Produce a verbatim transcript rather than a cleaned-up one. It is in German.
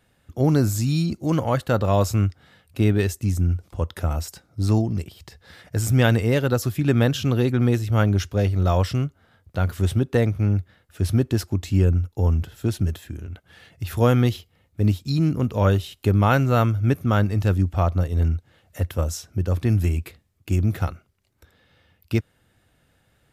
Ohne Sie, ohne euch da draußen, gäbe es diesen Podcast so nicht. Es ist mir eine Ehre, dass so viele Menschen regelmäßig meinen Gesprächen lauschen. Danke fürs Mitdenken, fürs Mitdiskutieren und fürs Mitfühlen. Ich freue mich, wenn ich Ihnen und euch gemeinsam mit meinen InterviewpartnerInnen etwas mit auf den Weg geben kann.